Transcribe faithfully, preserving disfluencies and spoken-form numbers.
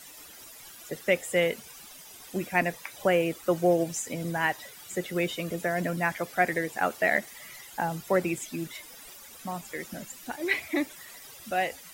to fix it, we kind of play the wolves in that situation because there are no natural predators out there um, for these huge monsters most of the time. But